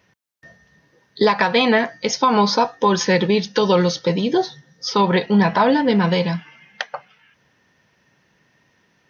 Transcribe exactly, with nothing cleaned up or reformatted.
La cadena es famosa por servir todos los pedidos sobre una tabla de madera.